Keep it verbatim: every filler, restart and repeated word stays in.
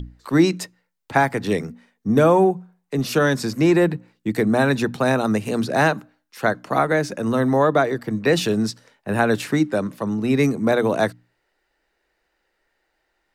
Greet packaging. No insurance is needed. You can manage your plan on the Hims app, track progress, and learn more about your conditions and how to treat them from leading medical experts.